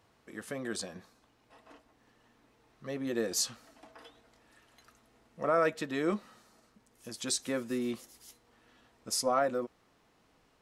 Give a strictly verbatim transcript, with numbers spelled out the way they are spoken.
put your fingers in. Maybe it is. What I like to do is just give the the slide a little